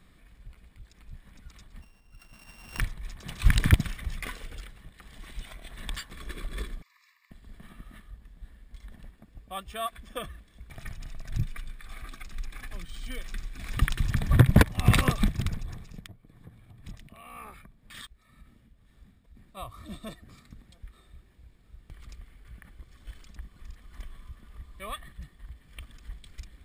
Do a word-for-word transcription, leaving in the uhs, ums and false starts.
Punch up. Oh shit. Oh. Oh. You know what?